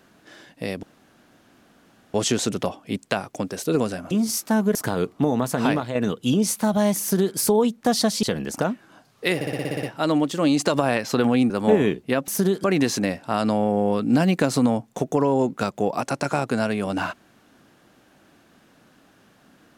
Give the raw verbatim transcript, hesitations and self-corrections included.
えー、募集するといったコンテストでございます。インスタグラム使う、もうまさに今流行るの、はい、インスタ映えする、そういった写真してるんですか？えー、あのもちろんインスタ映え、それもいいんだけども、えー、やっぱりですね、あの何かその心がこう温かくなるような